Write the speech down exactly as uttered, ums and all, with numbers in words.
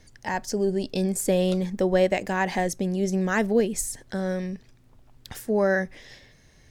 absolutely insane the way that God has been using my voice um, for